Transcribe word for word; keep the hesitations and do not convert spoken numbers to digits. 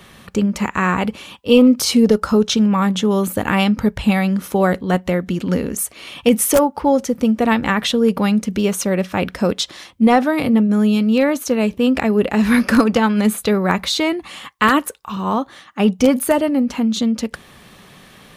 to add into the coaching modules that I am preparing for Let There Be Luz. It's so cool to think that I'm actually going to be a certified coach. Never in a million years did I think I would ever go down this direction at all. I did set an intention to